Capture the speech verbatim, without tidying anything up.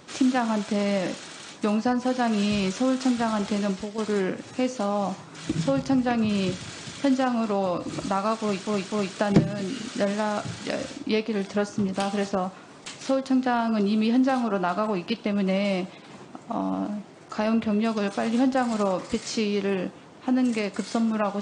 팀장한테 용산 서장이 서울청장한테는 보고를 해서 서울청장이 현장으로 나가고 있고, 있고 있다는 연락 얘기를 들었습니다. 그래서 서울청장은 이미 현장으로 나가고 있기 때문에 어, 가용 경력을 빨리 현장으로 배치를 하는 게 급선무라고